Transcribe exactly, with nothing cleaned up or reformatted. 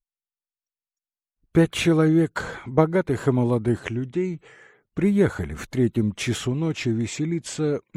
Пять человек, богатых и молодых людей, приехали в третьем часу ночи веселиться